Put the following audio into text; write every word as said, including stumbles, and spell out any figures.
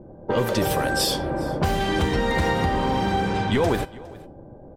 of difference. You're with